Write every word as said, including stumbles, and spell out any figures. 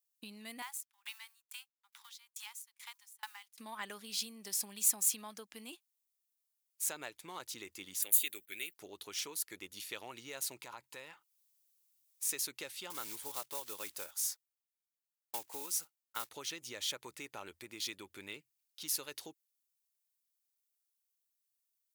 Une menace pour l'humanité, un projet d'I A secret de Sam Altman à l'origine de son licenciement d'OpenAI ? Sam Altman a-t-il été licencié d'OpenAI pour autre chose que des différends liés à son caractère ? C'est ce qu'affirme un nouveau rapport de Reuters. En cause, un projet d'I A chapeauté par le P D G d'OpenAI, qui serait trop